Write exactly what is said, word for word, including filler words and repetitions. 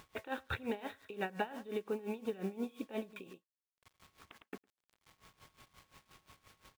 Le secteur primaire est la base de l'économie de la municipalité.